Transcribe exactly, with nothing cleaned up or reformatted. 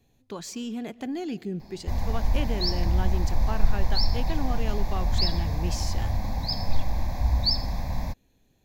Tuo siihen, että nelikymppiset ovat edelleen lajinsa parhaita, eikä nuoria lupauksia näy missään.